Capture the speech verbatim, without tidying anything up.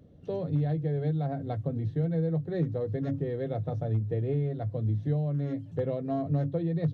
Y hay que ver la, las condiciones de los créditos, tienes que ver las tasas de interés, las condiciones, pero no, no estoy en eso.